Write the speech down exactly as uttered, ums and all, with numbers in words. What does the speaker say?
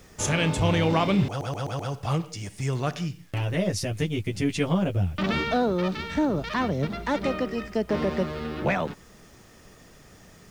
San Antonio, Robin? Well, well, well, well, well, Punk, do you feel lucky? Now there's something you can toot your horn about. Oh, oh, Olive. Uh, g- g- g- g- g- g- well...